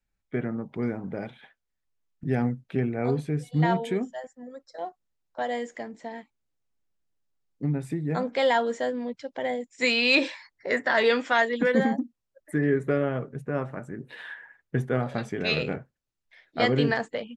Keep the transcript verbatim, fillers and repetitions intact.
pero no puede andar. Y aunque la Aunque uses la mucho, usas mucho para descansar. una silla. Aunque la usas mucho para... des- Sí, está bien fácil, ¿verdad? Sí, estaba, estaba fácil. Estaba fácil, la Ok, verdad. A ya ver, atinaste.